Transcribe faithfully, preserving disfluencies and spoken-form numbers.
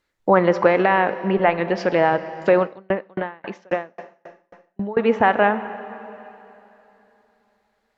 O en la escuela, Mil años de soledad. Fue un- una, una historia muy bizarra,